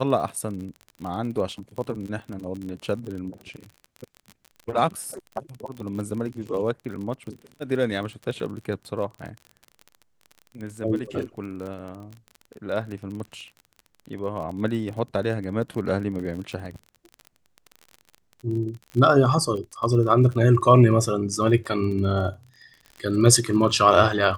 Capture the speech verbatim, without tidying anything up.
طلع احسن ما عنده عشان خاطر ان احنا نقعد نتشد للماتش يعني. بالعكس برضه لما الزمالك بيبقى واكل الماتش، بس نادرا يعني ما شفتهاش قبل كده بصراحه يعني، ان الزمالك ياكل آه، الاهلي في الماتش، يبقى هو عمال يحط عليه هجمات والاهلي ما بيعملش حاجه. مم. لا هي حصلت حصلت عندك نهائي القرن مثلا، الزمالك كان كان ماسك الماتش على الاهلي